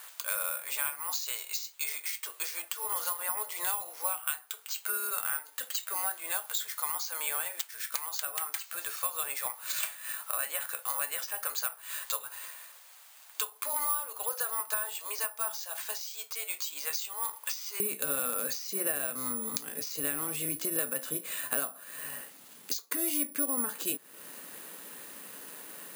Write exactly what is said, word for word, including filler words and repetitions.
Euh, généralement, c'est, je, je, je tourne aux environs d'une heure ou voire un tout petit peu, un tout petit peu moins d'une heure parce que je commence à améliorer, vu que je commence à avoir un petit peu de force dans les jambes. On va dire que, on va dire ça comme ça. Donc, donc pour moi, le gros avantage, mis à part sa facilité d'utilisation, c'est euh, c'est la, c'est la longévité de la batterie. Alors, ce que j'ai pu remarquer.